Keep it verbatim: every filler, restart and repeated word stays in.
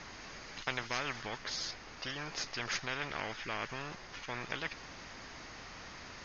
Eine Wallbox dient dem schnellen Aufladen von Elektrogeräten.